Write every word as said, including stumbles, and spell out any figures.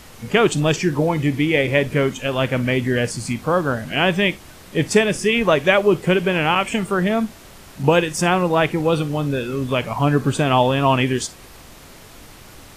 coach unless you're going to be a head coach at like a major S E C program. And I think if Tennessee, like that would could have been an option for him, but it sounded like it wasn't one that was like one hundred percent all in on either side.